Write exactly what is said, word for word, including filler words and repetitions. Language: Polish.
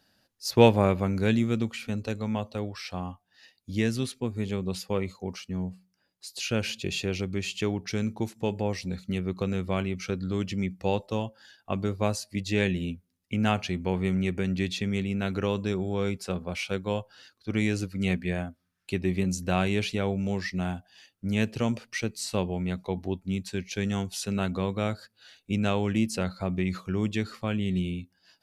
Słowa Ewangelii według świętego Mateusza. Jezus powiedział do swoich uczniów: strzeżcie się, żebyście uczynków pobożnych nie wykonywali przed ludźmi po to, aby was widzieli. Inaczej bowiem nie będziecie mieli nagrody u Ojca waszego, który jest w niebie. Kiedy więc dajesz jałmużnę, nie trąb przed sobą, jak obłudnicy czynią w synagogach i na ulicach, aby ich ludzie chwalili.